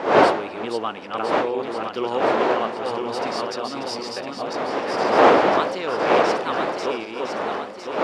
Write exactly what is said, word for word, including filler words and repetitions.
svojich milovaných nástrojov a dlho unikala pozornosti sociálnych systémov. Matejov list na Matejov